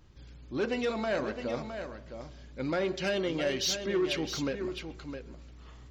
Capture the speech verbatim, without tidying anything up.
living in America, living in America and maintaining, maintaining a spiritual, a commitment. spiritual commitment.